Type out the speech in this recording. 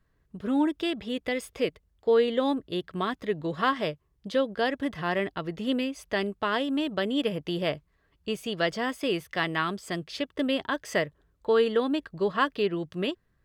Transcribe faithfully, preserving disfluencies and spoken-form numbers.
भ्रूण के भीतर स्थित कोईलोम एकमात्र गुहा है जो गर्भधारण अवधि में स्तनपायी में बनी रहती है, इसी वजह से इसका नाम संक्षिप्त में अक्सर कोईलोमिक गुहा के रूप में